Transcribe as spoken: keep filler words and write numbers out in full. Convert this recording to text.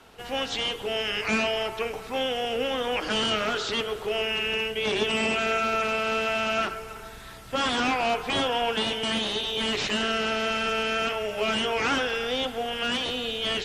أنفسكم أو تخفوه يحاسبكم به الله فيغفر لمن يشاء ويعذب من